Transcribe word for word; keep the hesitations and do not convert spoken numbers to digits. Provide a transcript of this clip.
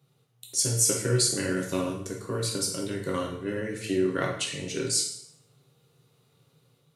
Since the first marathon, the course has undergone very few route changes.